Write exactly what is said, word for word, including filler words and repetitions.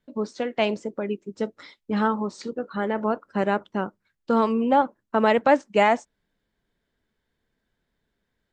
Hostel time से पड़ी थी, जब यहाँ हॉस्टल का खाना बहुत खराब था। तो हम ना, हमारे पास गैस